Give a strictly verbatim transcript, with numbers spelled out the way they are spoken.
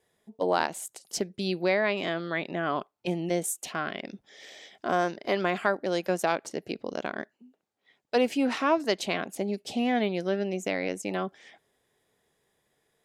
blessed to be where I am right now in this time. Um, and my heart really goes out to the people that aren't. But if you have the chance and you can, and you live in these areas, you know,